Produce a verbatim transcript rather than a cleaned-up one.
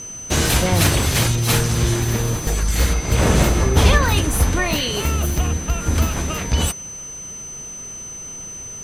Killing spree!